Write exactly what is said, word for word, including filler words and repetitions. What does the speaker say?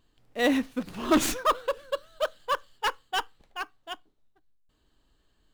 If possible.